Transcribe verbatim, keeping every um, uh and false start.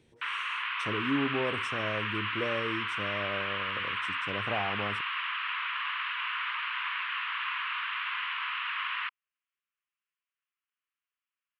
c'è lo humor, c'è il gameplay, c'è, c'è, c'è la trama. C'è...